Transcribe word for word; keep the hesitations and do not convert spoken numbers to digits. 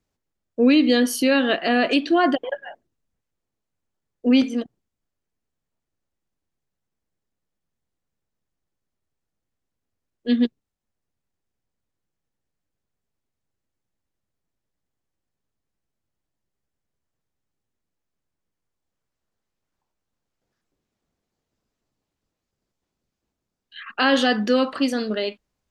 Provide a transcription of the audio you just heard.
Oui, bien sûr. Euh, et toi, d'ailleurs- oui, dis-moi. Mhm. Ah, j'adore Prison Break.